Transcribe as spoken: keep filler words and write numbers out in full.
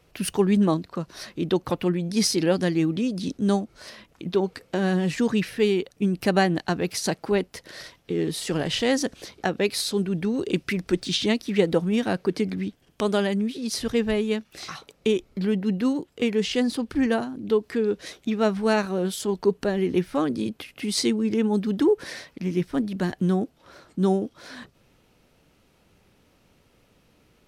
tout ce qu'on lui demande, quoi. Et donc, quand on lui dit c'est l'heure d'aller au lit, il dit non. Et donc, un jour, il fait une cabane avec sa couette euh, sur la chaise, avec son doudou et puis le petit chien qui vient dormir à côté de lui. Pendant la nuit, il se réveille ah. et le doudou et le chien ne sont plus là. Donc, euh, il va voir euh, son copain l'éléphant, il dit tu, « Tu sais où il est mon doudou ?» L'éléphant dit ben, « Non, non. »